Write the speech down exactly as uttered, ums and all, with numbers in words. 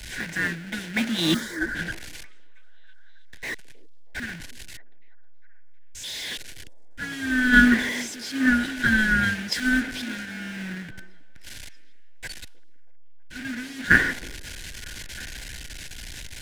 อาจจะดูไม่ดี